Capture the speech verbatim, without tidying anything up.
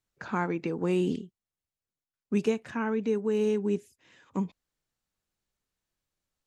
carried away. We get carried away with